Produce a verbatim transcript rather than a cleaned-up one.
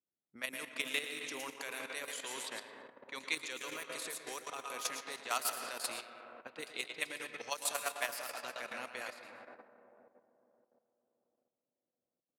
ਮੈਨੂੰ ਕਿਲੇ ਦੀ ਚੋਣ ਕਰਨ 'ਤੇ ਅਫਸੋਸ ਹੈ ਕਿਉਂਕਿ ਜਦੋਂ ਮੈਂ ਕਿਸੇ ਹੋਰ ਆਕਰਸ਼ਣ 'ਤੇ ਜਾ ਸਕਦਾ ਸੀ ਅਤੇ ਇੱਥੇ ਮੈਨੂੰ ਬਹੁਤ ਸਾਰਾ ਪੈਸਾ ਅਦਾ ਕਰਨਾ ਪਿਆ ਸੀ।